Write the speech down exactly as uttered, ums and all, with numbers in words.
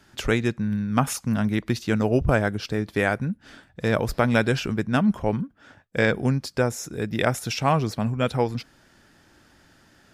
tradeten Masken angeblich, die in Europa hergestellt werden, äh, aus Bangladesch und Vietnam kommen äh, und dass äh, die erste Charge, es waren hunderttausend